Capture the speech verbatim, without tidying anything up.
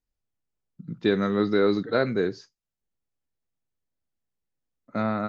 Tienen los dedos grandes.